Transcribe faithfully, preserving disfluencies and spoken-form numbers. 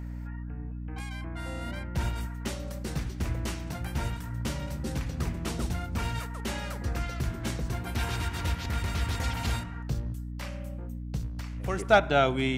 For start, uh, we